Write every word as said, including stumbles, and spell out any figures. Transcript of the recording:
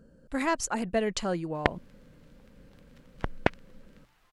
Perhaps I had better tell you all.